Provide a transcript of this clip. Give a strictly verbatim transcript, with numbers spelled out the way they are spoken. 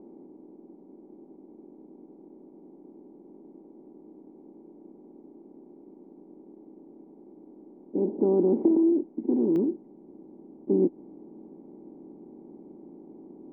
えっと、ロシアンスルーっていう